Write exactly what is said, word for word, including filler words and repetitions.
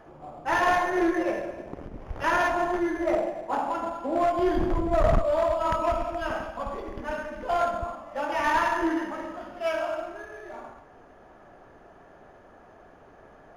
Ärlighet! Ärlighet! Att man får ljusord och rapporterna och tidernas förslag. Ja, det är nu.